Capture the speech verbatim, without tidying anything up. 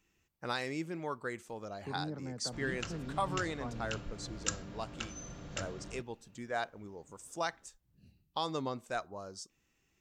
And I am even more grateful that I had the experience of covering an entire postseason. I'm lucky that I was able to do that, and we will reflect on the month that was